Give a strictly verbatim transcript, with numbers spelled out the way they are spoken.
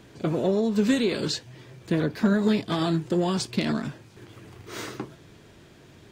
of all of the videos that are currently on the WASP camera.